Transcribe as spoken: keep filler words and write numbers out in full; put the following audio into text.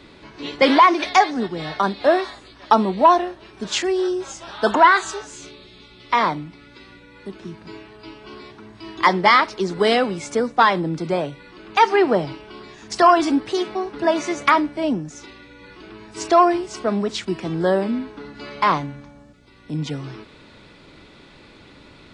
They landed everywhere, on earth, on the water, the trees, the grasses, and the people. And that is where we still find them today. Everywhere. Stories in people, places, and things. Stories from which we can learn and enjoy.